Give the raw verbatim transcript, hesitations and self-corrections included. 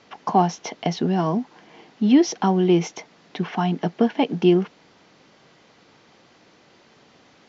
cost as well, use our list to find a perfect deal